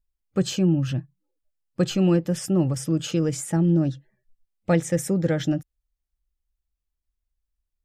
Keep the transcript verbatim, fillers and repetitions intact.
Почему же? Почему это снова случилось со мной? Пальцы судорожно